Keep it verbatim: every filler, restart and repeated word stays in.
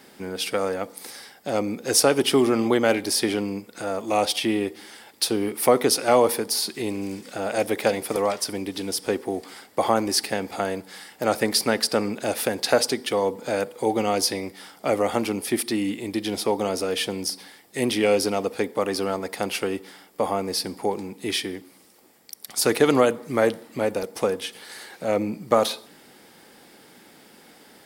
in Australia. Um, at Save the Children, we made a decision uh, last year to focus our efforts in uh, advocating for the rights of Indigenous people behind this campaign, and I think Snake's done a fantastic job at organising over one hundred fifty Indigenous organisations, N G Os and other peak bodies around the country behind this important issue. So Kevin made, made that pledge, um, but